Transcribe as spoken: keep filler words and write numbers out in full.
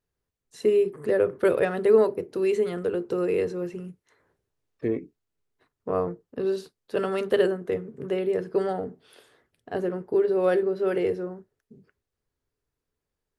Sí, claro, pero obviamente como que tú diseñándolo todo y eso así. Sí. Wow, eso es- suena muy interesante. Deberías como hacer un curso o algo sobre eso.